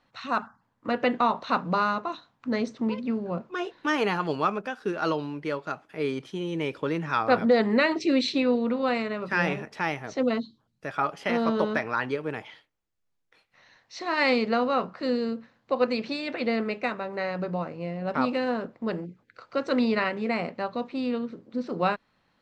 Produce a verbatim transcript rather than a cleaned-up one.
ผับ มันเป็นออกผับบาร์เปล่า Nice to ไม่ meet you อะ? ไม่ ไม่นะครับ ผมว่ามันก็คืออารมณ์เดียวกับไอ้ที่ใน Korean Town แบอะครับ บเหมือนนั่งชิล ๆ ด้วย อะไรแบใชบ่เนี้ย ค ใช่ครับ ใช่ไหม? แต่เขา ใช่ เออ เขาตกแต่งร้านเยอะไปหน่อย ใช่ แล้วแบบคือปกติพี่ไปเดินเมกะบางนาบ่อย ๆ ไง แล้วพครัี่บ ก็เหมือน ก็จะมีร้านนี้แหละ แล้วก็พี่รู้สึก รู้สึกว่า